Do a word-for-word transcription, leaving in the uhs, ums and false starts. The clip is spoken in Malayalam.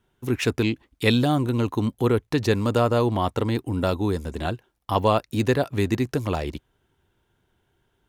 വൃക്ഷത്തിൽ എല്ലാ അംഗങ്ങൾക്കും ഒരൊറ്റ ജന്മദാതാവ് മാത്രമേ ഉണ്ടാകൂ എന്നതിനാൽ അവ ഇതര വ്യതിരിക്തങ്ങളായിരിക്കാം.